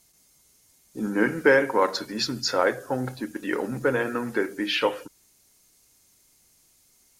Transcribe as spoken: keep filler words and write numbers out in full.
In Nürnberg war zu diesem Zeitpunkt über die Umbenennung der Bischof